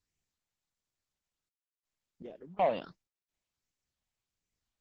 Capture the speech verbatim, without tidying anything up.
Dạ đúng rồi ạ.